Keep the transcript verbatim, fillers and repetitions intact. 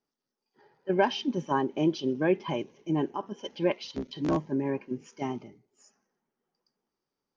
The Russian-designed engine rotates in an opposite direction to North American standards.